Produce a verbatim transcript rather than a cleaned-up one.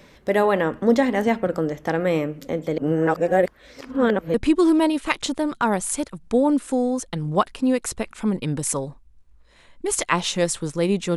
Pero bueno, muchas gracias por contestarme el teléfono. The people who manufacture them are a set of born fools, and what can you expect from an imbecile? Mister Ashurst was Lady George